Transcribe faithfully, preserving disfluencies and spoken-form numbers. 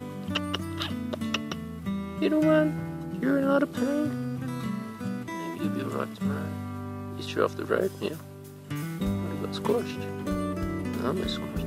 Little one, you're in a lot of pain. Maybe you'll be alright tomorrow. At least you're off the road now. What about squashed? I'm not squashed.